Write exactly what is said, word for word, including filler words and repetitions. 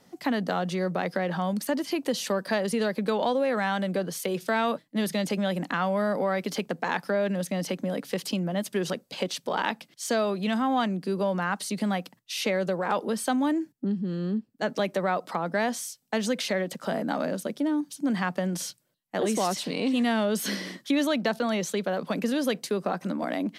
kind of dodgier bike ride home because I had to take this shortcut. It was either I could go all the way around and go the safe route and it was going to take me like an hour, or I could take the back road and it was going to take me like fifteen minutes, but it was like pitch black. So you know how on Google Maps you can like share the route with someone? Mm-hmm. That like the route progress. I just like shared it to Clay and that way I was like, you know, something happens. At Just least watch me. He knows. He was like definitely asleep at that point because it was like two o'clock in the morning.